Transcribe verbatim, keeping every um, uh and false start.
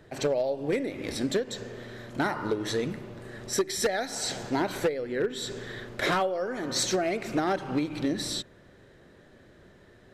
After all, winning, isn't it? Not losing. Success, not failures. Power and strength, not weakness.